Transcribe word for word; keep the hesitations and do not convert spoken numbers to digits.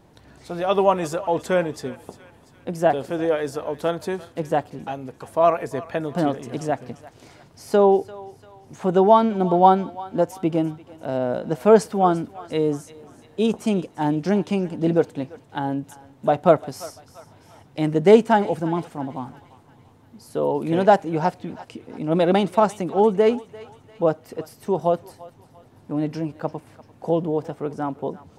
So the other one is an alternative. Exactly. The fidya is an alternative. Exactly. And the kafara is a penalty. penalty. Exactly. So for the one, number one, let's begin. Uh, the first one is eating and drinking deliberately and by purpose in the daytime of the month of Ramadan. So okay. you know that you have to you know, remain fasting all day, but it's too hot. You want to drink a cup of cold water, for example,